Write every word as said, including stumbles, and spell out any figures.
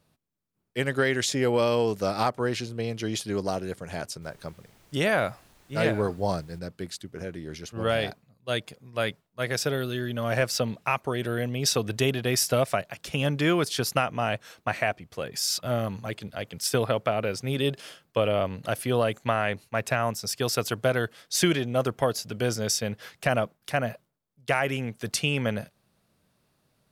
integrator, C O O, the operations manager. Used to do a lot of different hats in that company. Yeah. Now yeah. you wear one, and that big stupid head of yours just one right. hat. Like, like, like I said earlier, you know, I have some operator in me, so the day-to-day stuff I, I can do. It's just not my my happy place. Um, I can I can still help out as needed, but um, I feel like my my talents and skill sets are better suited in other parts of the business, and kind of kind of guiding the team and